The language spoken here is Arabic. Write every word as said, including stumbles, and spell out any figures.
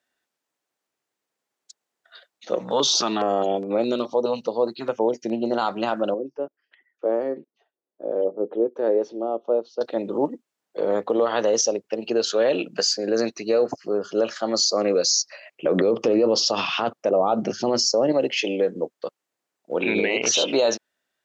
طب بص، انا بما ان انا فاضي وانت فاضي كده، فقلت نيجي نلعب لعبه انا وانت. فاهم؟ آه، فكرتها هي اسمها فايف سكند رول. كل واحد هيسأل التاني كده سؤال، بس لازم تجاوب في خلال خمس ثواني بس. لو جاوبت الإجابة الصح حتى لو عدى الخمس ثواني مالكش إلا النقطة، واللي يكسب ماشي. يعزم.